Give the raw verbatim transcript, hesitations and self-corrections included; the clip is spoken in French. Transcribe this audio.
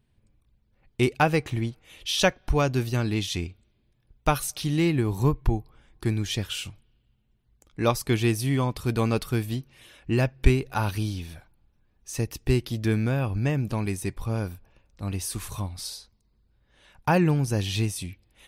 Et avec lui, chaque poids devient léger, parce qu'il est le repos que nous cherchons. Lorsque Jésus entre dans notre vie, la paix arrive, cette paix qui demeure même dans les épreuves, dans les souffrances. Allons à Jésus,